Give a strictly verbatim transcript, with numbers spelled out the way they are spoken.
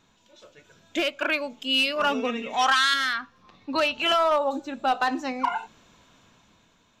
Deker iku ki ora nggon ora. Nggo iki lho wong jilbaban sing